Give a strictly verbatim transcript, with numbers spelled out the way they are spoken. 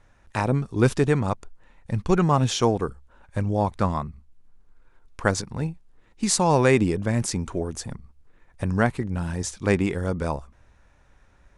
Adam lifted him up and put him on his shoulder and walked on. Presently he saw a lady advancing towards him, and recognized Lady Arabella.